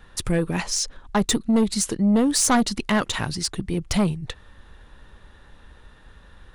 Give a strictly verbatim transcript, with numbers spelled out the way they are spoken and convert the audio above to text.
progress, I took notice that no sight of the outhouses could be obtained.